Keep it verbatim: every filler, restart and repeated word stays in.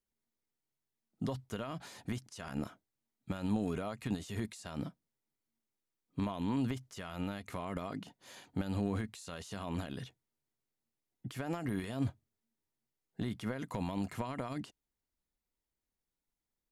Dottera vittja henne, men mora kunne ikke hukse henne. Mannen vittja henne hver dag, men hun huksa ikke han heller. «Hvem er du igjen?» Likevel kom han hver dag.